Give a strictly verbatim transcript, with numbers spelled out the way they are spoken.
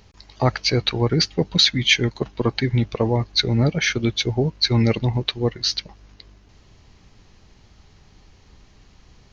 Акція товариства посвідчує корпоративні права акціонера щодо цього акціонерного товариства.